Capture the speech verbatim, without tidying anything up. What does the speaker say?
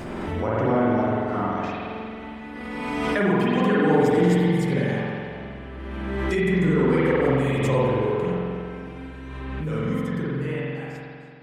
What do I want to accomplish? And when people get roles, they just think it's going to happen. They think they're going to wake up one day and it's all going to work out. No, you have to demand